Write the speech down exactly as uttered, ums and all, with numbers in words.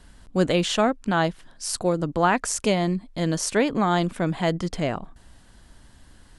With a sharp knife, score the black skin in a straight line from head to tail.